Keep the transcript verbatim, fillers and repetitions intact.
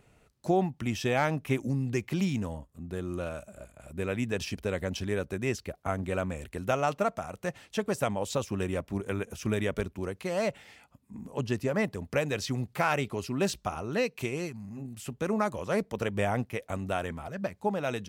complice anche un declino del, della leadership della cancelliera tedesca Angela Merkel. Dall'altra parte c'è questa mossa sulle, riapur- sulle riaperture, che è oggettivamente un prendersi un carico sulle spalle che per una cosa che potrebbe anche andare male. Beh, come la legge